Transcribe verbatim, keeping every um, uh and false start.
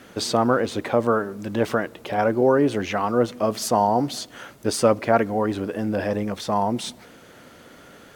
this summer is to cover the different categories or genres of Psalms, the subcategories within the heading of Psalms.